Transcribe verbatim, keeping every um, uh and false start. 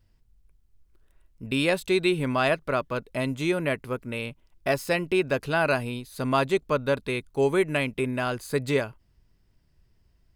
D S T ਦੀ ਹਿਮਾਇਤ ਪ੍ਰਾਪਤ N G ਓ network ਨੇ S and T ਦਖ਼ਲਾਂ ਰਾਹੀਂ ਸਮਾਜਿਕ ਪੱਧਰ ਤੇ ਕੋਵਿਡ ਉੱਨੀ ਨਾਲ ਸਿੱਝਿਆ।